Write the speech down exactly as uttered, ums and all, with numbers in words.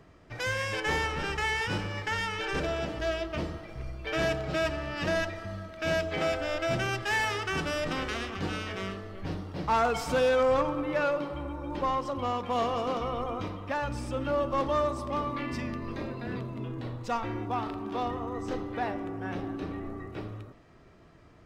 I say Romeo was a lover, Casanova was one too, Don Juan was a bad man.